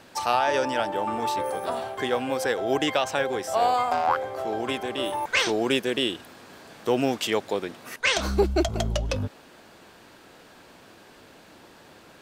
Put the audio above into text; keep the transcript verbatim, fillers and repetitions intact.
자아연이란 연못이 있거든. 어. 그 연못에 오리가 살고 있어요. 어. 그 오리들이 그 오리들이 너무 귀엽거든.